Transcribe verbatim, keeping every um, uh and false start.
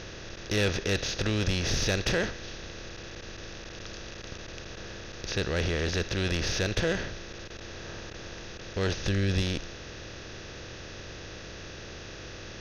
if it's through the center. Is it right here? Is it through the center or through the